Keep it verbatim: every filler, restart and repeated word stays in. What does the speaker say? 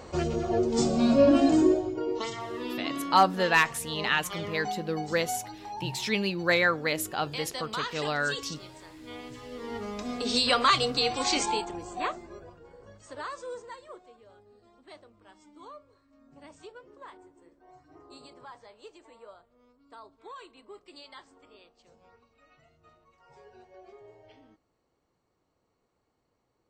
of the vaccine as compared to the risk, the extremely rare risk of this particular T. Ее маленькие пушистые друзья сразу узнают ее в этом простом, красивом платьице. И едва завидев ее, толпой бегут к ней навстречу.